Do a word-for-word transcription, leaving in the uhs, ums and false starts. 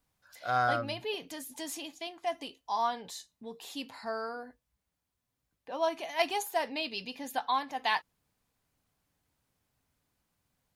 Um, like maybe does does he think that the aunt will keep her? Like I guess that maybe because the aunt at that